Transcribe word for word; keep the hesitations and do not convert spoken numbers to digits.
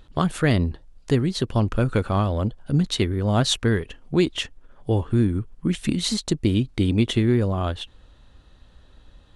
My friend, there is upon Pocock Island a materialized spirit, which, or who, refuses to be dematerialized.